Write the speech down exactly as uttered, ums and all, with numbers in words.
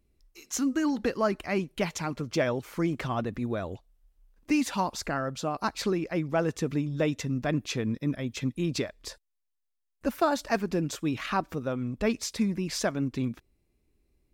It's a little bit like a get-out-of-jail-free card, if you will. These heart scarabs are actually a relatively late invention in ancient Egypt. The first evidence we have for them dates to the seventeenth.